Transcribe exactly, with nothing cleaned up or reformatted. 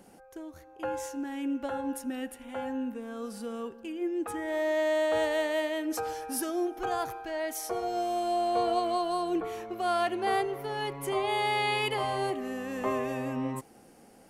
Toch is mijn band met hem wel zo intens. Zo'n prachtpersoon, warm en vertederend.